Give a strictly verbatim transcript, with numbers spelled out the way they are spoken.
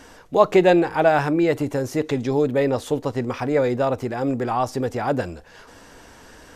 مؤكدا على أهمية تنسيق الجهود بين السلطة المحلية وإدارة الأمن بالعاصمة عدن.